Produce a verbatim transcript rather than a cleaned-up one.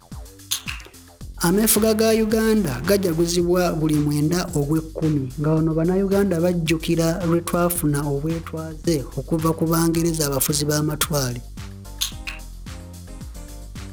Ameefuga ga Uganda gajaguzibwa buli mwenda ogw'ekkumi nga wano bannayuganda bajjukira lwe twafuna obwetwaze okuva ku Bangereza abafuzi b'amatwale.